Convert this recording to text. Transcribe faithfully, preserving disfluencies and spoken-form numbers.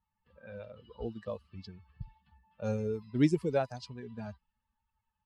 uh, all the Gulf region. Uh, the reason for that, actually, that